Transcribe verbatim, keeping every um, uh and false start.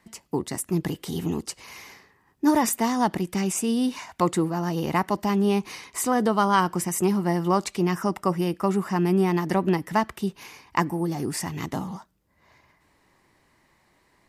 účastne prikývnuť. Nora stála pri Tajsii, počúvala jej rapotanie, sledovala, ako sa snehové vločky na chlopkoch jej kožucha menia na drobné kvapky a gúľajú sa nadol.